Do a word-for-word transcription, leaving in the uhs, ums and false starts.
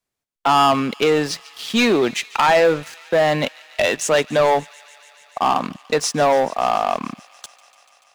um, is huge. I've been, it's like no, um, it's no, um,